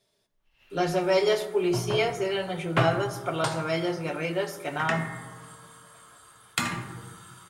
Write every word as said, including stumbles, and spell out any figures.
Les abelles policies eren ajudades per les abelles guerreres que anaven